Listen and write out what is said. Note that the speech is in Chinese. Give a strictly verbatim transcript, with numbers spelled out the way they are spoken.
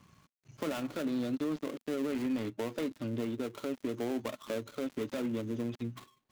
富兰克林研究所是位于美国费城的一个科学博物馆和科学教育研究中心。